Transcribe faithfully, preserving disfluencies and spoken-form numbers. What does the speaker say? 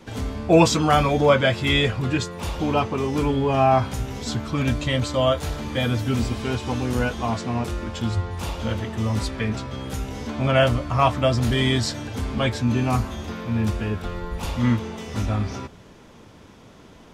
Awesome run all the way back here. We just pulled up at a little uh, secluded campsite, about as good as the first one we were at last night, which is perfect because I'm spent. I'm going to have half a dozen beers, make some dinner, and then bed. Mm. I'm done.